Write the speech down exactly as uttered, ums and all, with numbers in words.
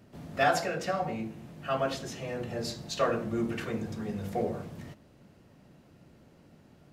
That's going to tell me how much this hand has started to move between the three and the four.